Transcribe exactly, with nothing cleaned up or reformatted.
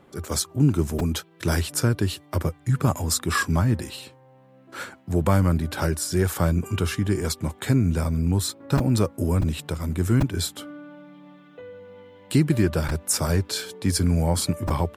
etwas ungewohnt, gleichzeitig aber überaus geschmeidig. Wobei man die teils sehr feinen Unterschiede erst noch kennenlernen muss, da unser Ohr nicht daran gewöhnt ist. Gebe dir daher Zeit, diese Nuancen überhaupt